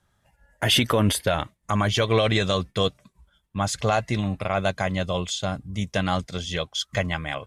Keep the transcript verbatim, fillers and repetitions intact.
Així consta, a major glòria del tot mesclat i l'honrada canya dolça, dita en altres llocs canyamel.